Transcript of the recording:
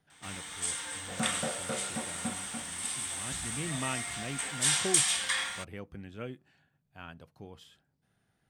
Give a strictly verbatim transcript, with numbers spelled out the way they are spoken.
And of course, the main man tonight, Michael, for helping us out. And of course,